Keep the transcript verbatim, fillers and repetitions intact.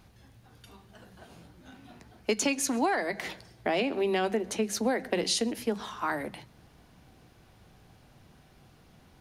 It takes work, right? We know that it takes work, but it shouldn't feel hard.